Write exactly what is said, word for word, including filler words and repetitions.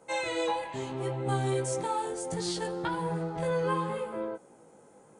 You're buying stars to shut out the light.